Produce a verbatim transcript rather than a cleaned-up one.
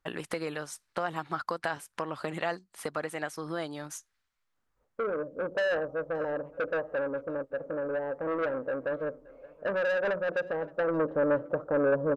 Viste que los, todas las mascotas por lo general se parecen a sus dueños. Sí, y todos, o sea, la verdad es que todos tenemos una personalidad cambiante, entonces es verdad que los gatos se adaptan mucho a estos cambios.